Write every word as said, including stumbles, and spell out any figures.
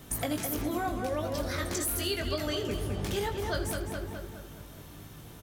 and explore a world you'll have to see to believe. Get up close.